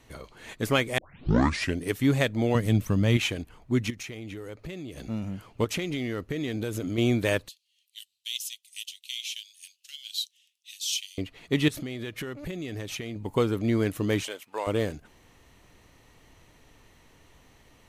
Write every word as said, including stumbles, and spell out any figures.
It's like abortion. If you had more information, would you change your opinion? Mm-hmm. Well, changing your opinion doesn't mean that your basic education and premise has changed. It just means that your opinion has changed because of new information that's brought in.